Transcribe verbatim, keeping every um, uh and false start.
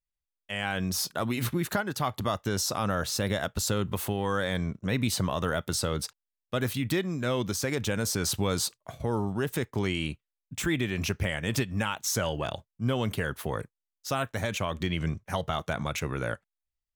And uh, we've we've kind of talked about this on our Sega episode before and maybe some other episodes. But if you didn't know, the Sega Genesis was horrifically treated in Japan. It did not sell well. No one cared for it. Sonic the Hedgehog didn't even help out that much over there.